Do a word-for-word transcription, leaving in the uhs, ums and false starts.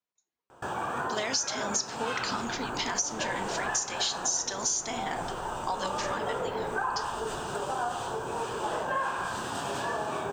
Blairstown's poured concrete passenger and freight stations still stand, although privately owned.